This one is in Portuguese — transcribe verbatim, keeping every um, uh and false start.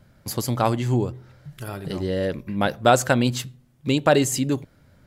se fosse um carro de rua. Ah, legal. Ele é basicamente bem parecido